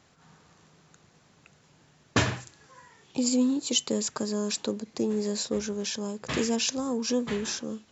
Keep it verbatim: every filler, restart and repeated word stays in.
извините что я сказала чтобы ты не заслуживаешь лайк ты зашла уже вышла